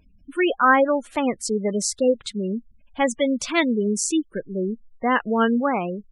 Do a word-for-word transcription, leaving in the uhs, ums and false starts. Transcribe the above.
Every idle fancy that escaped me has been tending secretly that one way.